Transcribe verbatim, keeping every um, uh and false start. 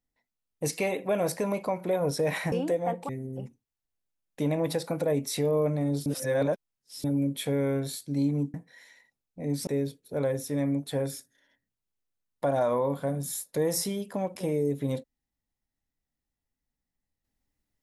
Es que, bueno, es que es muy complejo, o sea, es un ¿sí? Tal tema cual. que tiene muchas contradicciones, o sea, la- tiene muchos límites, este, a la vez tiene muchas paradojas. Entonces sí, como que definir